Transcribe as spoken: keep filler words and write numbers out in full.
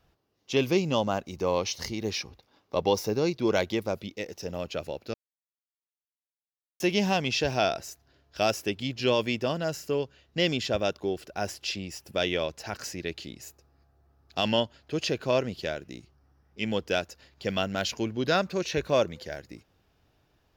جلوه‌ای نامرئی داشت خیره شد و با صدای دورگه و بی‌اعتنا جواب داد: خستگی همیشه هست. خستگی جاویدان است و نمی شود گفت از چیست و یا تقصیر کیست. اما تو چه کار می کردی؟ این مدت که من مشغول بودم تو چه کار می کردی؟